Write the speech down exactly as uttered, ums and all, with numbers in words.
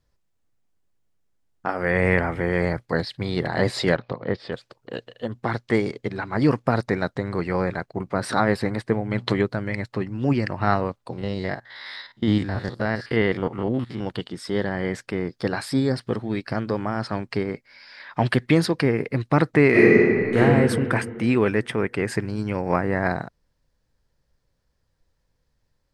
A ver, a ver, pues mira, es cierto, es cierto. Eh, En parte, eh, la mayor parte la tengo yo de la culpa, ¿sabes? En este momento yo también estoy muy enojado con ella y la verdad es que lo, lo último que quisiera es que, que la sigas perjudicando más, aunque, aunque pienso que en parte ya es un castigo el hecho de que ese niño vaya